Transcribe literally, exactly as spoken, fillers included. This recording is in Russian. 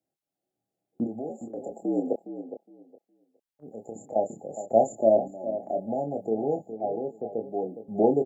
Любовь — это книга. Это сказка. Сказка обманутый ложь, а ложь — это боль. Боль